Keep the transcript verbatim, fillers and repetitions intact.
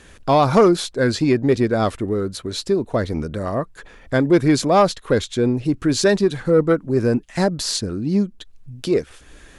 Our host, as he admitted afterwards, was still quite in the dark, and with his last question he presented Herbert with an absolute gift.